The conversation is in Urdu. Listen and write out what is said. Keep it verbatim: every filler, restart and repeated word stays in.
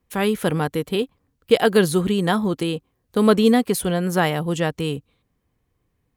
فعی فرماتے تھے کہ اگر زہری نہ ہوتے تو مدینہ کے سنن ضائع ہو جاتے۔